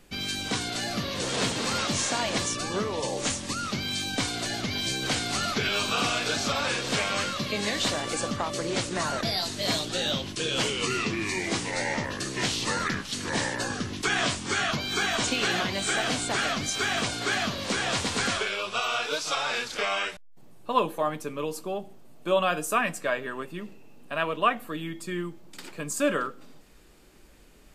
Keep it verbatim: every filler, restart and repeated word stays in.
Science rules. Bill Nye the Science Guy. Inertia is a property of matter. Bill, Bill, Bill, Bill. Bill Nye the Science Guy. Bill, Bill, Bill. T minus seven seconds. Bill, Bill, Bill, Bill. Bill Nye the Science Guy. Hello, Farmington Middle School. Bill Nye the Science Guy here with you, and I would like for you to consider